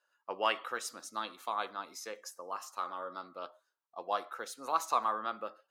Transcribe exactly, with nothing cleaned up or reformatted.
a White Christmas, ninety-five, ninety-six, the last time I remember a White Christmas. The last time I remember